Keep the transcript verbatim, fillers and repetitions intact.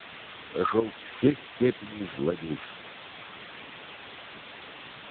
прошел все степени злодейства.